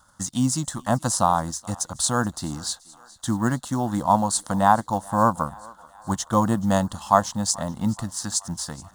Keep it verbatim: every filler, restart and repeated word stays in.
It is easy to emphasize its absurdities, to ridicule the almost fanatical fervor which goaded men to harshness and inconsistency.